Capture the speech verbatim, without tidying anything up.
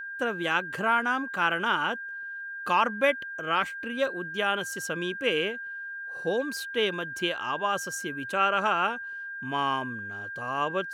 क्षिप्रव्याघ्राणां कारणात् कार्बेट् राष्ट्रिय उद्यानस्य समीपे होम्स्टे मध्ये आवासस्य विचारः मां न तावत्